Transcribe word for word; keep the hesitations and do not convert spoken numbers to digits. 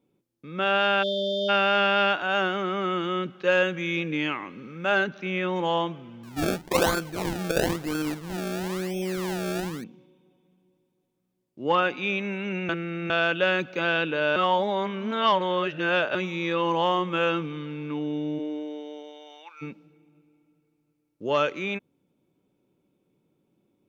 مَا أَنتَ بِنِعْمَةِ رَبِّكَ بِمَجْنُونٍ وَإِنَّ لَكَ لَأَجْرًا غَيْرَ مَمْنُونٍ وَإِنَّ